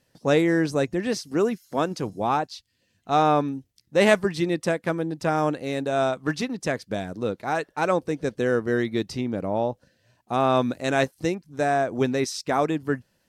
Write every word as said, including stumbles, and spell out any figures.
players. Like, they're just really fun to watch. Um, they have Virginia Tech coming to town, and uh, Virginia Tech's bad. Look, I, I don't think that they're a very good team at all. Um, and I think that when they scouted Virginia,